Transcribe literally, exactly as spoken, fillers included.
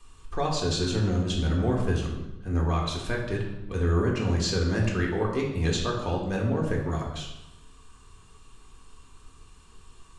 Processes are known as metamorphism, and the rocks affected, whether originally sedimentary or igneous, are called metamorphic rocks.